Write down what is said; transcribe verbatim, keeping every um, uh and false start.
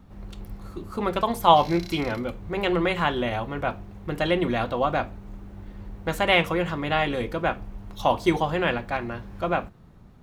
คือคือมันก็ต้องซ้อมจริงๆอ่ะแบบไม่งั้นมันไม่ทันแล้วมันแบบมันจะเล่นอยู่แล้วแต่ว่าแบบนักแสดงเขายังทำไม่ได้เลยก็แบบขอคิวเขาให้หน่อยละกันนะก็แบบ